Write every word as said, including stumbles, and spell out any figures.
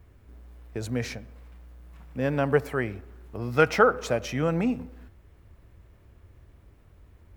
His mission. Then number three, the church. That's you and me.